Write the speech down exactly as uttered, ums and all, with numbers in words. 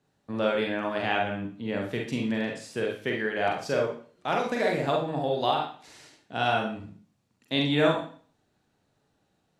loading and only having, you know, fifteen minutes to figure it out. So I don't think I can help them a whole lot. Um, and you don't,